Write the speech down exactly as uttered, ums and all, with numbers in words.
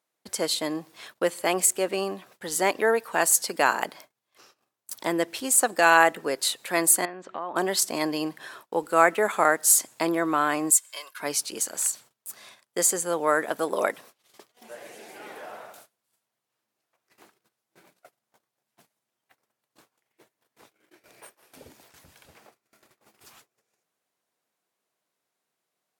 petition with thanksgiving, present your requests to God. And the peace of God, which transcends all understanding, will guard your hearts and your minds in Christ Jesus. This is the word of the Lord.